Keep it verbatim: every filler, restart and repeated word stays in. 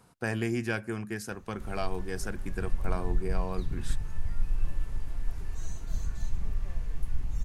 पहले ही जाके उनके सर पर खड़ा हो गया, सर की तरफ खड़ा हो गया। और कृष्ण